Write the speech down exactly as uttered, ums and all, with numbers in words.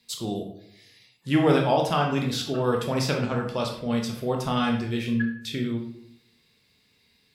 school. You were the all-time leading scorer, twenty-seven hundred plus points, a four-time Division two